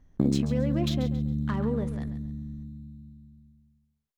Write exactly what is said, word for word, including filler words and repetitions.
If you really wish it, I will listen.